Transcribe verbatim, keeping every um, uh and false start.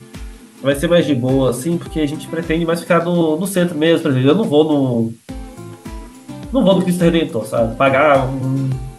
Vai ser mais de boa, assim, porque a gente pretende mais ficar no, no centro mesmo, por exemplo. Eu não vou no... Não vou no Cristo Redentor, sabe? Pagar um